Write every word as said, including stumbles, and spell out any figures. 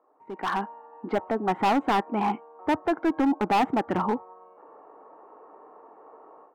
से कहा, जब तक मसाओ साथ में है तब तक तो तुम उदास मत रहो।